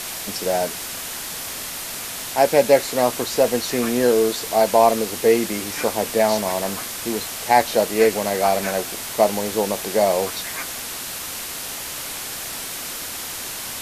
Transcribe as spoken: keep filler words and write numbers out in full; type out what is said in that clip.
into that. I've had Dexter now for seventeen years. I bought him as a baby. He still had down on him. He was hatched out the egg when I got him, and I got him when he was old enough to go.